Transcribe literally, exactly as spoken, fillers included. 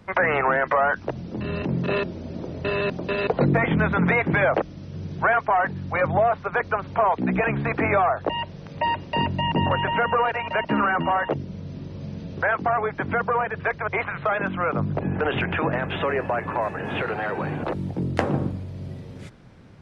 Pain, Rampart. The patient is in V fifth. Rampart, we have lost the victim's pulse. Beginning C P R. We're defibrillating victim, Rampart. Rampart, we've defibrillated victim. He's in sinus rhythm. Administer two amps sodium bicarbonate. Insert an airway.